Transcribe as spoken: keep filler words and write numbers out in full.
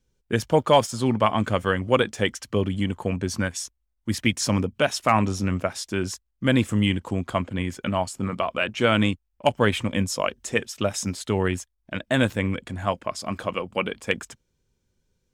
This podcast is all about uncovering what it takes to build a unicorn business. We speak to some of the best founders and investors, many from unicorn companies, and ask them about their journey, operational insight, tips, lessons, stories, and anything that can help us uncover what it takes to